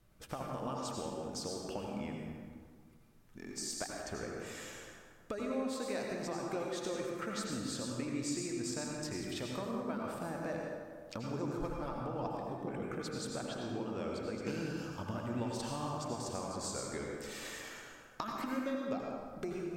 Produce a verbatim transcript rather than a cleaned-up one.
Apart from the last one that's all pointy and spectre-y. But you also get things like Ghost Story for Christmas on B B C in the seventies, which I've gone on about a fair bit, and we'll go on about more. I think we'll put in a Christmas special as one of those at least. I might do Lost Hearts. Lost Hearts is so good. I can remember being